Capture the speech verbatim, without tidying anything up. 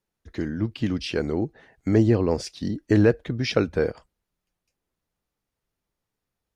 tels que Lucky Luciano, Meyer Lansky et Lepke Buchalter.